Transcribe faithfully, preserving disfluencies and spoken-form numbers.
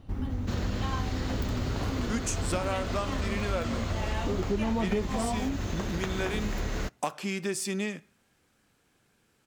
Üç zarardan birini vermek. Birincisi müminlerin akidesini